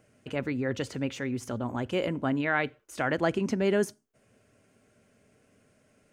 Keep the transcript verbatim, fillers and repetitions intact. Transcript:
like every year just to make sure you still don't like it. And one year I started liking tomatoes